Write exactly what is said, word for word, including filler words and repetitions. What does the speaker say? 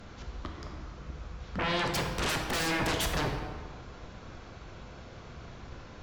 Приветик, пропандочка.